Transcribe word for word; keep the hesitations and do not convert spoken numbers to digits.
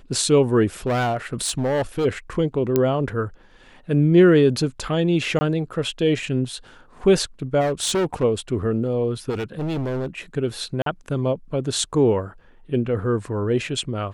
The silvery flash of small fish twinkled around her, and myriads of tiny shining crustaceans whisked about so close to her nose that at any moment she could have snapped them up by the score into her voracious mouth.